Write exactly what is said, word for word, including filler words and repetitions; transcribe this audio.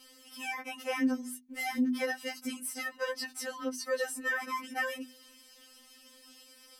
Candy candles, then get a fifteen stem bunch of tulips for just nine ninety-nine.